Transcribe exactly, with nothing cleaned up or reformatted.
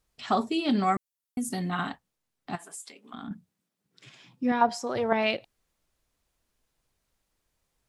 healthy and normalized and not as a stigma. You're absolutely right.